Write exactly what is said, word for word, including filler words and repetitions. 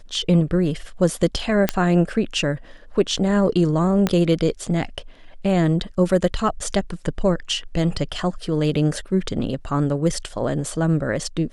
Such, in brief, was the terrifying creature, which now elongated its neck, and, over the top step of the porch, bent a calculating scrutiny upon the wistful and slumberous Duke.